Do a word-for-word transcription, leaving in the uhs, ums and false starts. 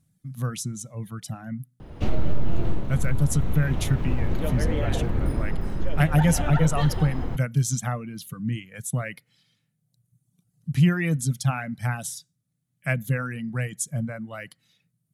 versus overtime? That's a, that's a very trippy and confusing question, but like, I, I guess I guess I'll explain that this is how it is for me. It's like periods of time pass at varying rates, and then like